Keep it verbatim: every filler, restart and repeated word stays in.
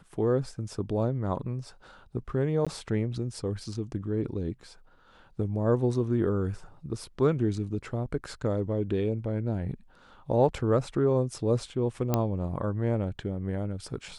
forests and sublime mountains, the perennial streams and sources of the Great Lakes, the marvels of the earth, the splendors of the tropic sky by day and by night, all terrestrial and celestial phenomena are manna to a man of such